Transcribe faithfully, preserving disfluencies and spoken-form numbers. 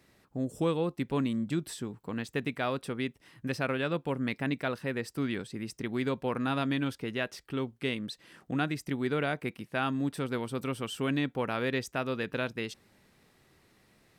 Un juego tipo ninjutsu, con estética ocho bit, desarrollado por Mechanical Head Studios y distribuido por nada menos que Yacht Club Games, una distribuidora que quizá a muchos de vosotros os suene por haber estado detrás de